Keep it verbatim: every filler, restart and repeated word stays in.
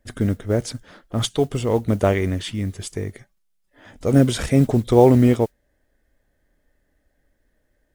niet kunnen kwetsen, dan stoppen ze ook met daar energie in te steken. Dan hebben ze geen controle meer op